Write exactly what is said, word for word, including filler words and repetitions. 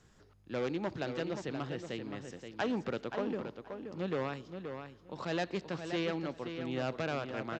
Lo venimos planteando hace más de seis meses. ¿Hay un protocolo? No lo hay. Ojalá que esta sea una oportunidad para